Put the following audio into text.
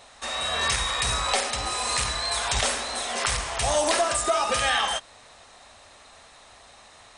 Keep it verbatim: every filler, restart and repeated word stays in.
Oh, we're not stopping now.